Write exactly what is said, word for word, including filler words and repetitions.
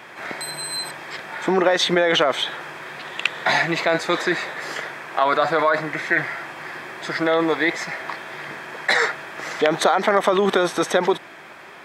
fünfunddreißig Meter geschafft. Nicht ganz vierzig, aber dafür war ich ein bisschen zu schnell unterwegs. Wir haben zu Anfang noch versucht, das, das Tempo